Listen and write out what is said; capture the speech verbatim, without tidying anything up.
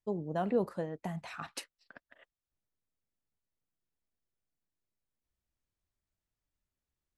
个五到六颗的蛋挞。